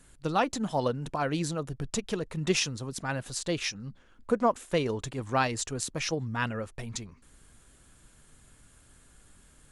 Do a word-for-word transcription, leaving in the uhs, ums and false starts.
The light in Holland, by reason of the particular conditions of its manifestation, could not fail to give rise to a special manner of painting.